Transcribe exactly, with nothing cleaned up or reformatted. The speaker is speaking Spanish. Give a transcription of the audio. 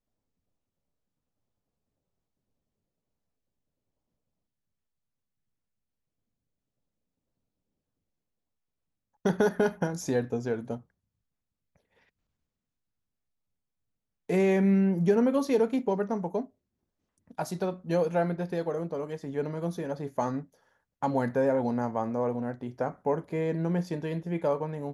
Cierto, cierto. Em, yo no me considero K-popper tampoco. Así to- yo realmente estoy de acuerdo con todo lo que decís. Yo no me considero así fan a muerte de alguna banda o algún artista porque no me siento identificado con ningún